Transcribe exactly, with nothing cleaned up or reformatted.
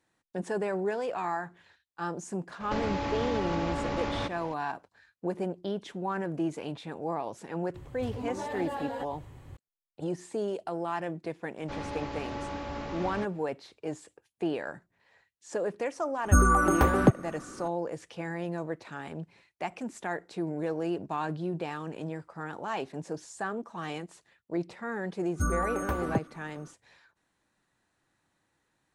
And so there really are um, some common themes that show up within each one of these ancient worlds. And with prehistory people, you see a lot of different interesting things, one of which is fear. So if there's a lot of fear that a soul is carrying over time, that can start to really bog you down in your current life. And so some clients return to these very early lifetimes